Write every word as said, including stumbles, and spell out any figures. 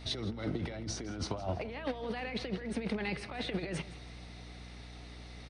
Children won't be going soon as well. Yeah, well, that actually brings me to my next question, because